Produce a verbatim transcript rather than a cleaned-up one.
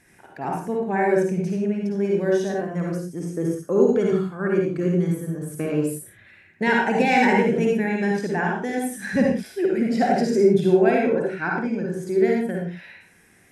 Gospel choir was continuing to lead worship, and there was just this open-hearted goodness in the space. Now, again, I didn't think very much about this. I just enjoyed what was happening with the students, and